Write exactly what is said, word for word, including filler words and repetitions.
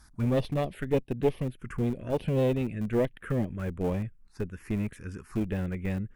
"We must not forget the difference between alternating and direct current, my boy," said the Phoenix as it flew down again.